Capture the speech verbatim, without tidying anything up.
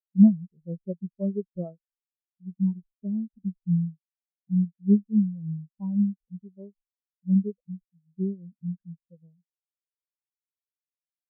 Tonight, as I said before, was dark. There was not a star to be seen, and a drizzling rain, falling at intervals, rendered us very uncomfortable.